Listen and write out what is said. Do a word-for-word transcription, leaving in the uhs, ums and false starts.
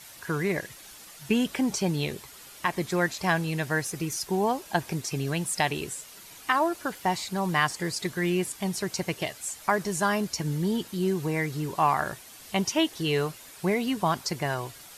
Career. Be continued at the Georgetown University School of Continuing Studies. Our professional master's degrees and certificates are designed to meet you where you are and take you where you want to go.